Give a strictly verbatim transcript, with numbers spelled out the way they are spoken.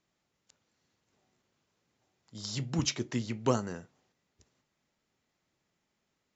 ебучка ты ебаная